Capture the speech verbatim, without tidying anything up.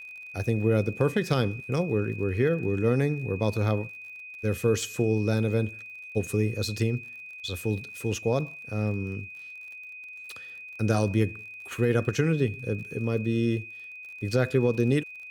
I think we're at the perfect time. You know, we're we're here, we're learning, we're about to have their first full LAN event, hopefully as a team, as a full full squad, um, and that'll be a great opportunity. It, it might be exactly what they need.